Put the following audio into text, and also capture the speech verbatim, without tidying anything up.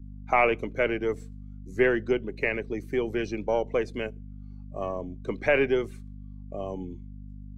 highly competitive, very good mechanically, field vision, ball placement, um, competitive, um,